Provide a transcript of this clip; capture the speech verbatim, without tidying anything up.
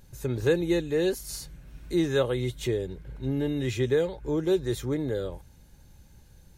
Temdan yal ass iḍ aɣ yeččan, nennejla ula d aswinneɣ.